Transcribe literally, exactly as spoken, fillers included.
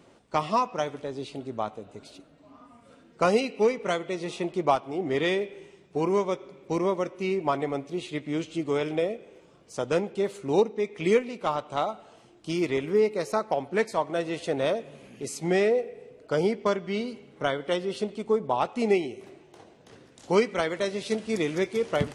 कहां प्राइवेटाइजेशन की बात है अध्यक्ष जी? कहीं कोई प्राइवेटाइजेशन की बात नहीं। मेरे पूर्ववर्ती माननीय मंत्री श्री पीयूष जी गोयल ने सदन के फ्लोर पे क्लियरली कहा था कि रेलवे एक ऐसा कॉम्प्लेक्स ऑर्गेनाइजेशन है, इसमें कहीं पर भी प्राइवेटाइजेशन की कोई बात ही नहीं है। कोई प्राइवेटाइजेशन की रेलवे के प्राइवेट